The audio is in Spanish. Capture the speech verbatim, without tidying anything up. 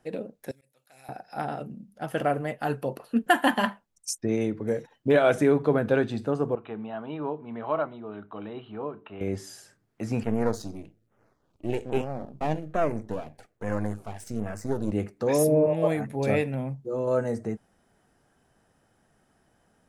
pero entonces me toca ah, aferrarme al pop. Sí, porque, mira, ha sido un comentario chistoso porque mi amigo, mi mejor amigo del colegio, que es, es ingeniero civil, le Mm, encanta el teatro, pero le fascina. Ha sido es director, muy ha hecho bueno. actuaciones de